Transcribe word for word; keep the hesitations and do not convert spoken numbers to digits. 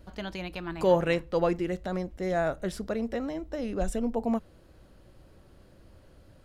Usted no tiene que manejar. Correcto, voy directamente a, al superintendente y va a ser un poco más